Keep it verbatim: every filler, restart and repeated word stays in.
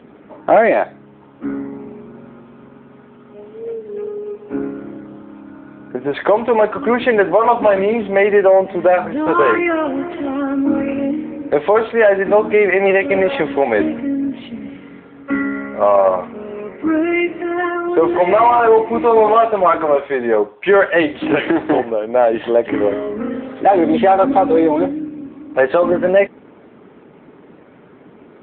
Oh yeah. It has come to my conclusion that one of my memes made it on to Dagelijks today. Unfortunately, I did not get any recognition from it. Uh, so from now on I will put on a watermark on my video. Pure H. Nice, lekker hoor. Nou, wie zou dat gaat hoor jongen? Hij zal weer de nek.